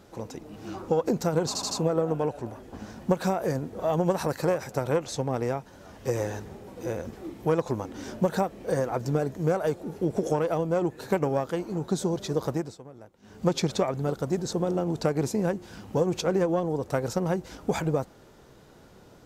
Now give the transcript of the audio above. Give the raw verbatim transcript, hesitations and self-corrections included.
kulantay oo inta reer Soomaaliland ma la kulma marka ama madaxda kale xitaa reer Soomaaliya ee way la kulmaan marka Cabdimaalik meel ay ku qoray ama meel uu ka dhawaaqay inuu ka soo horjeedo qadiyada Soomaaliland ma jirto Cabdimaalik qadiyada Soomaaliland uu taageersan yahay waanu jecel yahay waanu wada taageersanahay wax dhibaat